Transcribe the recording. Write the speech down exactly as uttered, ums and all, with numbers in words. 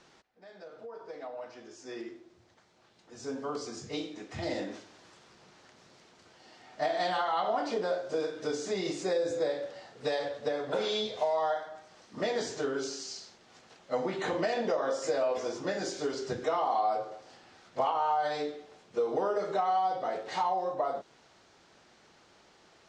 And then the fourth thing I want you to see is in verses eight to ten. And, and I, I want you to, to, to see, he says that, that, that we are ministers, and we commend ourselves as ministers to God by the Word of God, by power, by